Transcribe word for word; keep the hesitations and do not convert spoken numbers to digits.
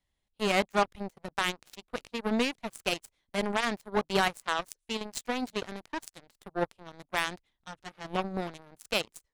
Here, dropping to the bank, she quickly removed her skates, then ran toward the ice house, feeling strangely unaccustomed to walking on the ground after her long morning on skates,